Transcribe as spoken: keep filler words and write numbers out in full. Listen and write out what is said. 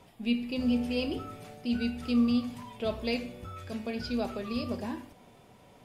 Whip cream घेतली आहे मी, ती व्हिप क्रीम मी ड्रॉपलेट कंपनीची वापरली आहे बघा।